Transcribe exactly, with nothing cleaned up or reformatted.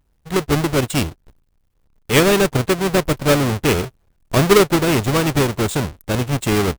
పొందుపరిచి ఏవైనా కృతజ్ఞతా పత్రాలు ఉంటే అందులో కూడా యజమాని పేరు కోసం తనిఖీ చేయవచ్చు.